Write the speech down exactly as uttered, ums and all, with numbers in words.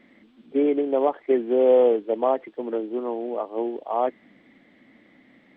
دې نه وخت کې زه زما چې کوم رنځونه وو هغه آرټ